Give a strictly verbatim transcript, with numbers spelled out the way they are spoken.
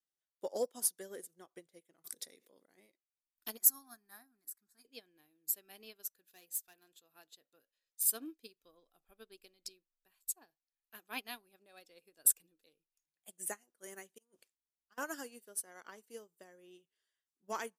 But all possibilities have not been taken off the table, right? And it's all unknown. It's completely unknown. So many of us could face financial hardship, but some people are probably going to do better. Uh, right now, we have no idea who that's going to be. Exactly. And I think, I don't know how you feel, Sarah. I feel very, what I